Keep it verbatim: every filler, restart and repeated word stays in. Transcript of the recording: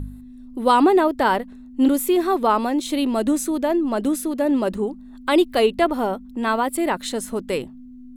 वामन अवतार नृसिंह वामन श्री मधुसूदन मधुसूदन मधू आणि कैटभ नावाचे राक्षस होते.